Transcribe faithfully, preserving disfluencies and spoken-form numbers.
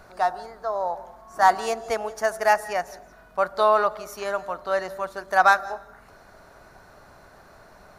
Cabildo saliente, muchas gracias por todo lo que hicieron, por todo el esfuerzo, el trabajo.